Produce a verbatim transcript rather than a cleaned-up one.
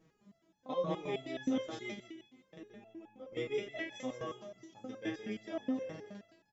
All the wages are cheap at the moment, but maybe Exxon is the best wage out there.